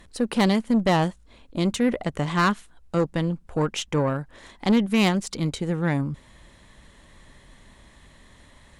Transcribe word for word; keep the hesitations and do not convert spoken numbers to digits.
So Kenneth and Beth entered at the half-open porch door and advanced into the room.